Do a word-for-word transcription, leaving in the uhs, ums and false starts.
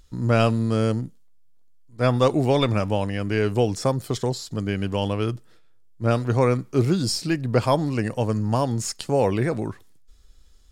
Men eh, det enda ovanliga med den här varningen, det är våldsamt förstås, men det är ni vana vid. Men vi har en ryslig behandling av en mans kvarlevor.